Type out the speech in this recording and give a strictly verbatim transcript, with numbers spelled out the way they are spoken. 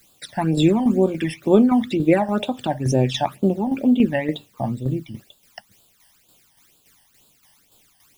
Expansion wurde durch Gründung diverser Tochtergesellschaften rund um die Welt konsolidiert.